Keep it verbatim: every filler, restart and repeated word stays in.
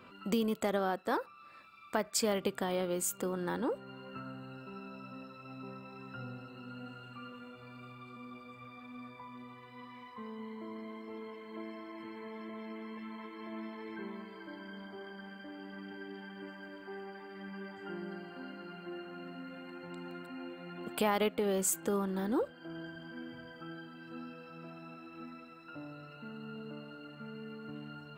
దీని తర్వాత పచ్చి అరటికాయ వేస్తూ ఉన్నాను. క్యారెట్ వేస్తూ ఉన్నాను.